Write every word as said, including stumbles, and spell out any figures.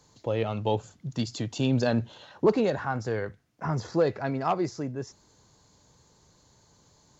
play on both these two teams. And looking at Hansi Hans Flick, I mean, obviously this